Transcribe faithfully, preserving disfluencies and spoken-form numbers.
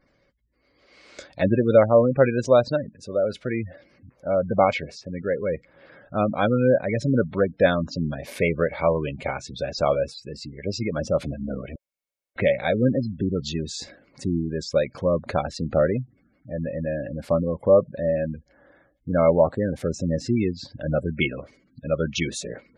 Ended it with our Halloween party this last night, so that was pretty uh, debaucherous in a great way. Um, I'm gonna, I guess I'm gonna break down some of my favorite Halloween costumes I saw this this year, just to get myself in the mood. Okay, I went as Beetlejuice to this like club costume party, and in a in a fun little club, and you know I walk in, and the first thing I see is another Beetle, another juicer,